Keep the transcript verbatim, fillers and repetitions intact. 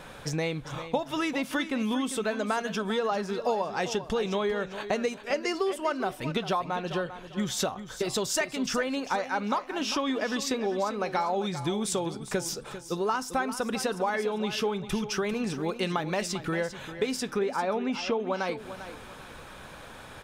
his name. Hopefully they freaking lose, so then the manager realizes, oh, I should play Neuer, and they and they lose one nothing. Good job, manager. You suck. Okay, so second training, I, I'm not gonna show you every single one like I always do. So because the last time somebody said, why are you only showing two trainings in my Messi career? Basically, I only show when I